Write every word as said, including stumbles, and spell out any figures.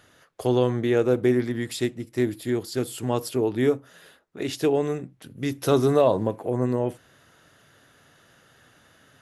Kolombiya'da belirli bir yükseklikte bitiyor, yoksa Sumatra oluyor. Ve işte onun bir tadını almak, onun o